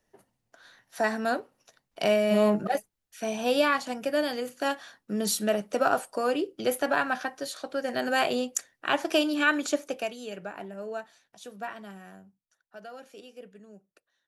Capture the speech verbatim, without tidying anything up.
فاهمة؟ آه اه. بس فهي عشان كده انا لسه مش مرتبة افكاري، لسه بقى ما خدتش خطوة ان انا بقى ايه، عارفة، كأني هعمل شيفت كارير بقى، اللي هو اشوف بقى انا هدور في ايه غير بنوك.